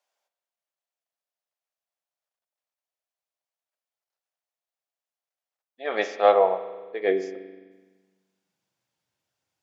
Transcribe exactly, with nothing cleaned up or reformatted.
Io ho visto la Roma, te che hai visto?